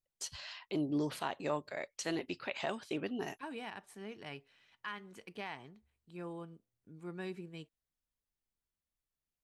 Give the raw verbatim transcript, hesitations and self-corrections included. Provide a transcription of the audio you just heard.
in low-fat yogurt, and it'd be quite healthy, wouldn't it? Oh yeah, absolutely. And again, you're removing the